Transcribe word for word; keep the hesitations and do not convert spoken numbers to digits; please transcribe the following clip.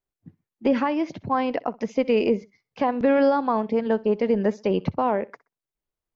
The highest point of the city is Cambrilla Mountain, located in the state park.